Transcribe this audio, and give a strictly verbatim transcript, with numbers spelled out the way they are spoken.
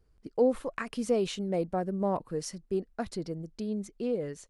The awful accusation made by the Marquis had been uttered in the Dean's ears.